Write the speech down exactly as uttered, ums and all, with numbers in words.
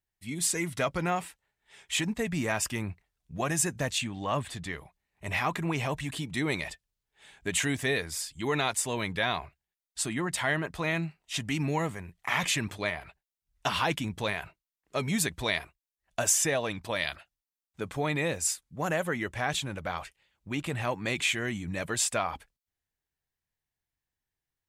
Have you saved up enough? Shouldn't they be asking, what is it that you love to do, and how can we help you keep doing it? The truth is, you are not slowing down. So your retirement plan should be more of an action plan, a hiking plan, a music plan, a sailing plan. The point is, whatever you're passionate about, we can help make sure you never stop.